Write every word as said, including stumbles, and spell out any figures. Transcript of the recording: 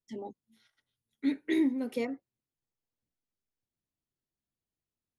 Tellement. OK.